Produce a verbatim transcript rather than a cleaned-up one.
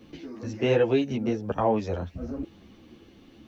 сбер выйди без браузера